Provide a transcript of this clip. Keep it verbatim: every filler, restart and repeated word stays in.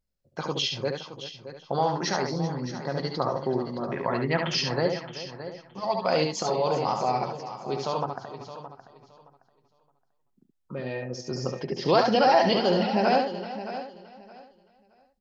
تاخد الشهادات. هم مش عايزين كامل يطلع على طول، هم بيبقوا عايزين ياخدوا الشهادات ويقعدوا بقى يتصوروا مع بعض ويتصوروا مع بس بالظبط كده. في الوقت ده بقى نقدر ان احنا بقى